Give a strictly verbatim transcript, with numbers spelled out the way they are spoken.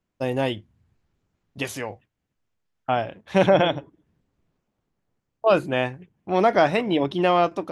ないないですよ。はい。そうですね。もうなんか変に沖縄とか